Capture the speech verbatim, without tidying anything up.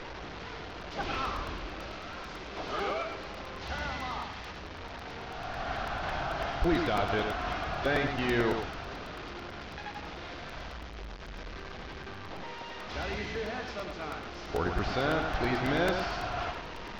Please dodge it. Thank you. Gotta use your head sometimes. forty percent, please miss.